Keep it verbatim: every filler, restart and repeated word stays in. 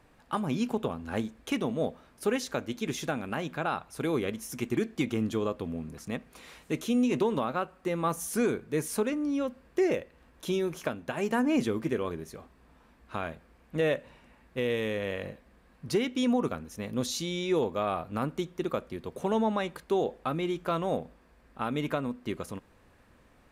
あんまいいことはないけども、それしかできる手段がないから、それをやり続けてるっていう現状だと思うんですね。で、金利がどんどん上がってます。で、それによって、金融機関大ダメージを受けてるわけですよ。はい。で、えー、ジェーピー モルガンですね、の シーイーオー が何て言ってるかっていうと、このままいくと、アメリカの、アメリカのっていうか、その、